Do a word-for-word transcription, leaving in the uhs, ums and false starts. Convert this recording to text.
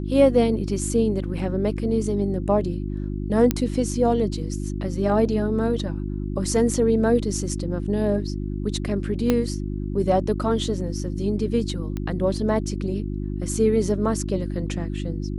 Here then it is seen that we have a mechanism in the body known to physiologists as the ideomotor or sensory motor system of nerves, which can produce, without the consciousness of the individual and automatically, a series of muscular contractions,